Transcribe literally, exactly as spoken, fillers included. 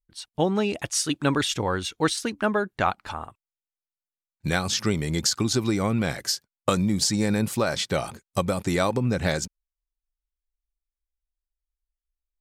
only at Sleep Number stores or sleep number dot com. Now streaming exclusively on Max, a new C N N Flash doc about the album that has